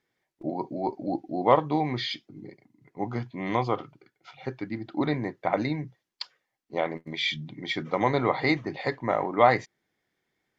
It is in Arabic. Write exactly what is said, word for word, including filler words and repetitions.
وبرضه مش وجهة النظر في الحتة دي بتقول إن التعليم يعني مش مش الضمان الوحيد للحكمة أو الوعي.